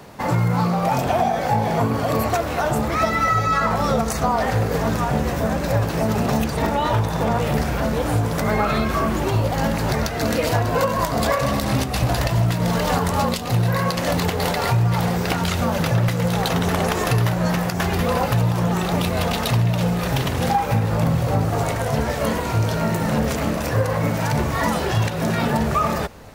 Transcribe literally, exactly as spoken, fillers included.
Olisi pitänyt enää olla